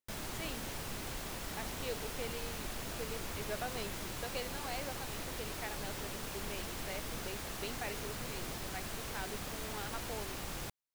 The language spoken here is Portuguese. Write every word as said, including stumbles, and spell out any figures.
Sim. Acho que o que ele, o que ele... Exatamente. Só que ele não é exatamente aquele caramelo do meio, certo? Bem, bem parecido com ele. É mais puxado com a raposa.